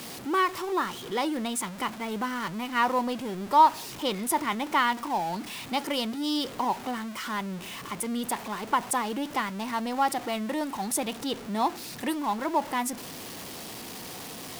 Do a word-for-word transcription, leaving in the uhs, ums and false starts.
มากเท่าไหร่และอยู่ในสังกัดใดบ้างนะคะรวมไปถึงก็เห็นสถานการณ์ของนักเรียนที่ออกกลางคันอาจจะมีจากหลายปัจจัยด้วยกันนะคะไม่ว่าจะเป็นเรื่องของเศรษฐกิจเนาะเรื่องของระบบการศึกษา